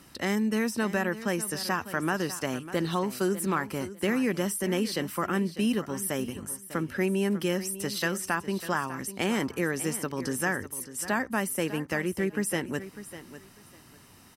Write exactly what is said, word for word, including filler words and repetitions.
And there's no better place to shop for Mother's Day than Whole Foods Market. They're your destination for unbeatable savings. From premium gifts to show-stopping flowers and irresistible desserts. Start by saving thirty-three percent with